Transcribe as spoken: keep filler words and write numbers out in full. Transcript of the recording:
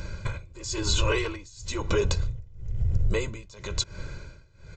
This is really stupid. Maybe take it.